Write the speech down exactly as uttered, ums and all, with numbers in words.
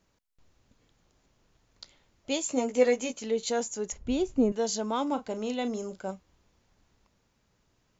песня где родители участвуют в песне и даже мама камиль аминка